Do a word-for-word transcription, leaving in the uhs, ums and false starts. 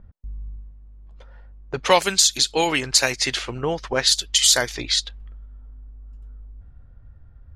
The province is orientated from northwest to southeast.